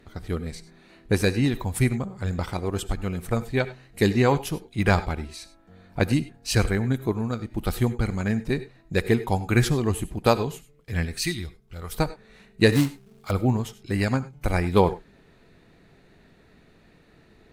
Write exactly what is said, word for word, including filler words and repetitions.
vacaciones. Desde allí le confirma al embajador español en Francia que el día ocho irá a París. Allí se reúne con una diputación permanente de aquel Congreso de los Diputados en el exilio, claro está, y allí algunos le llaman traidor.